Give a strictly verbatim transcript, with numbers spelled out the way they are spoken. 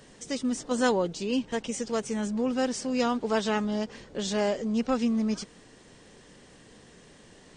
Jesteśmy spoza Łodzi. Takie sytuacje nas bulwersują. Uważamy, że nie powinny mieć